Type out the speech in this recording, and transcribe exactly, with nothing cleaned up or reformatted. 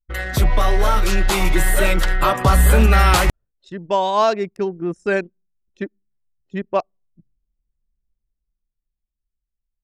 Чыпалағың тигізсең апасына. Чыпалағы кылгысен. Чыпа